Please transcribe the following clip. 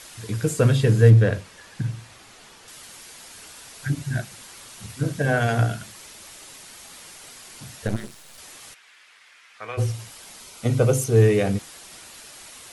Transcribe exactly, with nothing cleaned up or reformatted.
القصة ماشية ازاي بقى؟ انت انت تمام. خلاص. انت بس يعني